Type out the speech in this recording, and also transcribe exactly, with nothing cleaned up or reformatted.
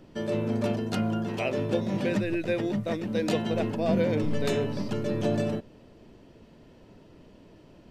Candombe del debutante en los transparentes.